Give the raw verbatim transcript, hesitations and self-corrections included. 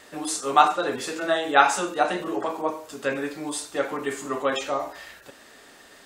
Máte tady vysvětlený, já, se, já teď budu opakovat ten rytmus, ty akordy furt do kolečka.